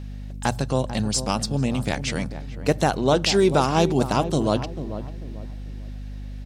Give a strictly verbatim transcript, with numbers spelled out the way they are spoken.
ethical, and responsible manufacturing. Get that luxury vibe without the luxury.